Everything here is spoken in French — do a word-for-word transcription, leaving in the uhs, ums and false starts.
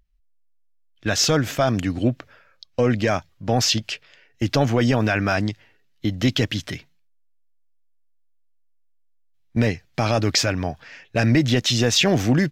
La seule femme du groupe, Olga Bansik, est envoyée en Allemagne et décapitée. Mais, paradoxalement, la médiatisation voulue